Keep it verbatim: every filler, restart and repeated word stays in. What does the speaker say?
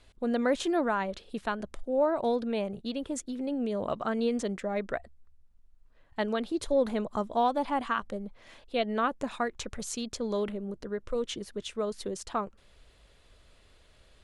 When the merchant arrived, he found the poor old man eating his evening meal of onions and dry bread. And when he told him of all that had happened, he had not the heart to proceed to load him with the reproaches which rose to his tongue.